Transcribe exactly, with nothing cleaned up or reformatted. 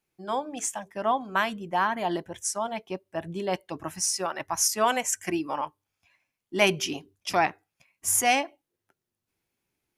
Non mi stancherò mai di dare alle persone che per diletto, professione, passione scrivono. Leggi, cioè se